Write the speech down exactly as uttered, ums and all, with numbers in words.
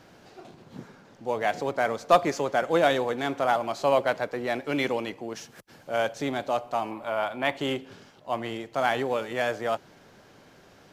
bolgár szótárhoz. Taki szótár olyan jó, hogy nem találom a szavakat, hát egy ilyen önironikus címet adtam neki, ami talán jól jelzi a